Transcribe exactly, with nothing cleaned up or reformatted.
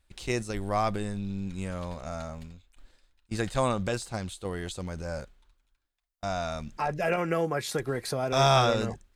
the kid's like robbing, you know, um, he's like telling a bedtime story or something like that. Um, I I don't know much Slick Rick, so I don't, uh, I don't know.